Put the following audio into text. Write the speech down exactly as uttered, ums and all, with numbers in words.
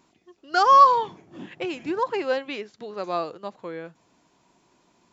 No! Eh, do you know Hui Wen reads books about North Korea?